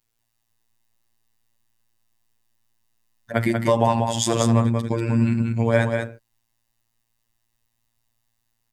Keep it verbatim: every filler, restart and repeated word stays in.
أكيد طبعا، خصوصا لما بتكون هوايات